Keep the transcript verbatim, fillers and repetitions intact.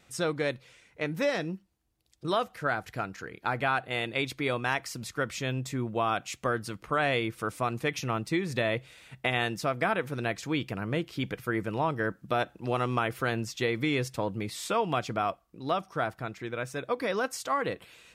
So good. And then Lovecraft Country. I got an H B O Max subscription to watch Birds of Prey for Fun Fiction on Tuesday, and so I've got it for the next week, and I may keep it for even longer, but one of my friends, J V, has told me so much about Lovecraft Country that I said, okay, let's start it.